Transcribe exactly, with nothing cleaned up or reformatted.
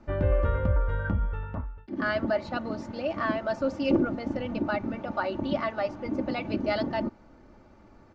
I am Varsha Bosle. I am Associate Professor in Department of I T and Vice Principal at Vidyalanka.